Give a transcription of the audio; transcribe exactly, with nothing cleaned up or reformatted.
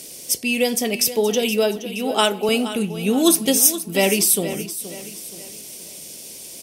experience and exposure you are you are going to use this very soon.